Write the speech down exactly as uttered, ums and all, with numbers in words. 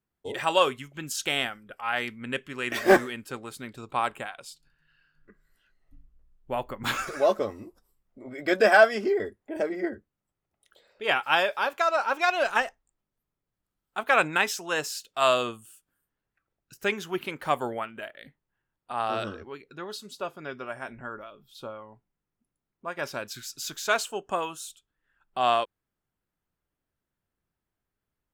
Hello, you've been scammed. I manipulated you into listening to the podcast. Welcome. Welcome. Good to have you here. Good to have you here. But yeah, I, I've got a, I've got a, I, I've got a nice list of things we can cover one day. Uh, mm-hmm. we, there was some stuff in there that I hadn't heard of. So, like I said, su- successful post. Uh.